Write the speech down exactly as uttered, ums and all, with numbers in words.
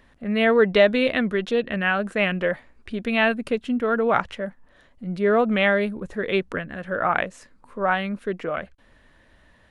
And there were Debbie and Bridget and Alexander, peeping out of the kitchen door to watch her, and dear old Mary with her apron at her eyes, crying for joy.